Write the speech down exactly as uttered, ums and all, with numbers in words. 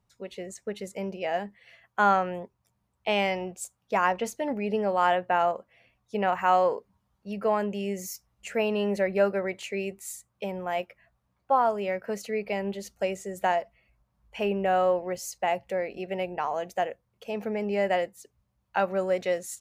which is which is India. Um, and yeah, I've just been reading a lot about, you know, how you go on these trainings or yoga retreats in like Bali or Costa Rica and just places that pay no respect or even acknowledge that it came from India, that it's a religious